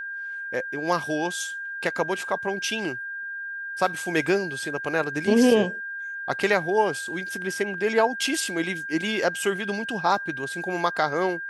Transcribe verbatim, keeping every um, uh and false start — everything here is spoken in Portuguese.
É um arroz que acabou de ficar prontinho, sabe, fumegando assim na panela, delícia. Uhum. Aquele arroz, o índice glicêmico dele é altíssimo, ele, ele é absorvido muito rápido, assim como o macarrão.